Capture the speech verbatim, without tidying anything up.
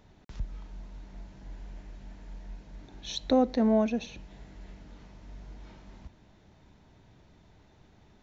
что ты можешь